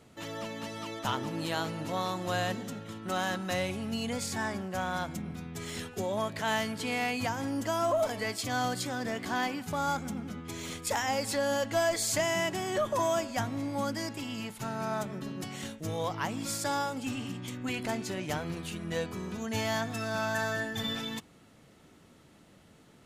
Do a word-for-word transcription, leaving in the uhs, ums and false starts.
当阳光温暖美丽的山岗，我看见羊羔在悄悄地开放，在这个生活养我的地方，我爱上一位赶着羊群的姑娘。